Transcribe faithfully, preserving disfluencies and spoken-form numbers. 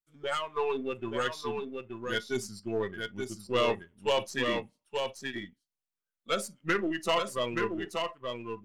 now knowing what direction, knowing what direction that this is going in, that this is twelve, twelve, twelve teams. Let's remember we talked Let's, about a little remember bit. we talked about a little bit.